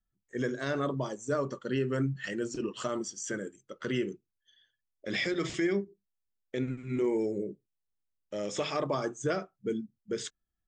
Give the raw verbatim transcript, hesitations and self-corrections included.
الى الان اربع اجزاء، وتقريبا حينزلوا الخامس السنه دي تقريبا. الحلو فيه انه آه، صح اربع اجزاء بل بس